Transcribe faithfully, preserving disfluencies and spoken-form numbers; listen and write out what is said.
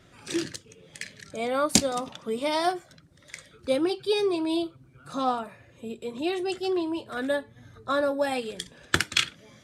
And also, we have the Mickey and Minnie car. And here's Mickey and Minnie on the on a wagon.